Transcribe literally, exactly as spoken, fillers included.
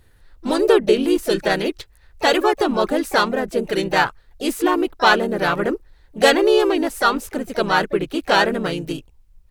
ముందు ఢిల్లీ సుల్తానేట్, తరువాత మొఘల్ సామ్రాజ్యం క్రింద ఇస్లామిక్ పాలన రావడం, గణనీయమైన సాంస్కృతిక మార్పిడికి కారణమైంది.